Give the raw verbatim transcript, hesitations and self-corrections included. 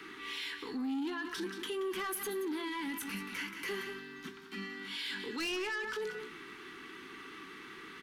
We are clicking castanets. We are clicking.